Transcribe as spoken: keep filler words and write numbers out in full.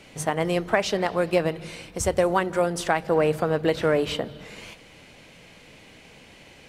And the impression that we're given is that they're one drone strike away from obliteration.